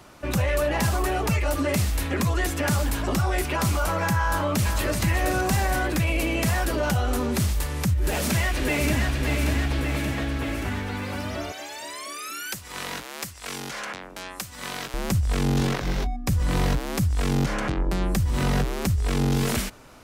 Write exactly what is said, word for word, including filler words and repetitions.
Play whenever we'll wake up late and rule this town. I'll always come around. Just you and me and the love that's meant to be.